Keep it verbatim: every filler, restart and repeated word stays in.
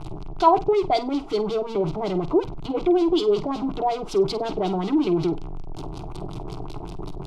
Carpal tunnel syndrome నిర్ధారణకు ఎటువంటి ఏకాభిప్రాయ సూచనా ప్రమాణం లేదు.